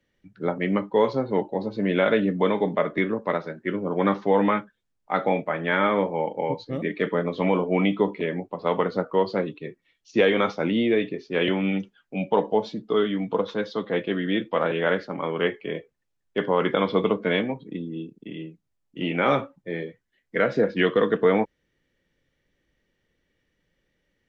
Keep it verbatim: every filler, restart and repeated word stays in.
las mismas cosas o cosas similares y es bueno compartirlos para sentirnos de alguna forma acompañados o, o Ujú. sentir que pues no somos los únicos que hemos pasado por esas cosas y que sí hay una salida y que sí hay un, un propósito y un proceso que hay que vivir para llegar a esa madurez que, que pues ahorita nosotros tenemos y, y, y nada, eh, gracias. Yo creo que podemos